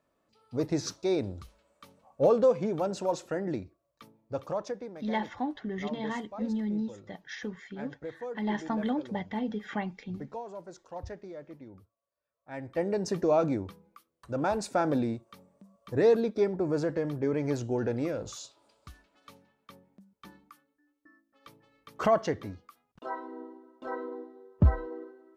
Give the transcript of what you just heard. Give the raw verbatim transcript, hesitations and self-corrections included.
with his cane. Although he once was friendly, the crotchety mechanic Il affronte le général unioniste Schofield à la sanglante bataille de Franklin. Because of his crotchety attitude and tendency to argue, the man's family rarely came to visit him during his golden years. Crotchety.